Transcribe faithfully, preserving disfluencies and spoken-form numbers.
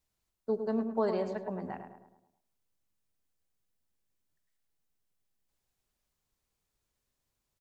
¿Tú qué me podrías recomendar?